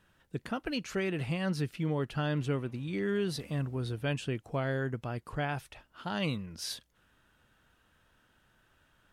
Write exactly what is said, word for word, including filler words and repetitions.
The company traded hands a few more times over the years and was eventually acquired by Kraft Heinz.